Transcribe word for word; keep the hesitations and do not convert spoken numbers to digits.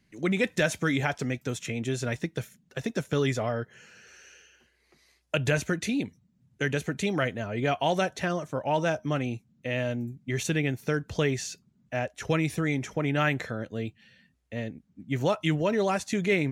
when you get desperate, you have to make those changes. And I think the I think the Phillies are a desperate team. They're a desperate team right now. You got all that talent for all that money, and you're sitting in third place at twenty-three and twenty-nine currently, and you've lo- you won your last two games.